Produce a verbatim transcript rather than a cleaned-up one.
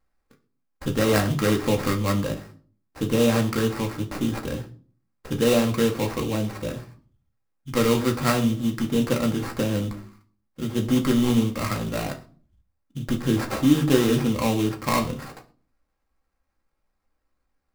Today I'm grateful for Monday. Today I'm grateful for Tuesday. Today I'm grateful for Wednesday. But over time you begin to understand there's a deeper meaning behind that. Because Tuesday isn't always promised.